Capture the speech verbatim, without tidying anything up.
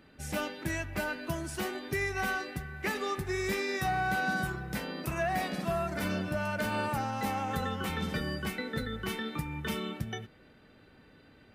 Esa prieta consentida que algún día recordará.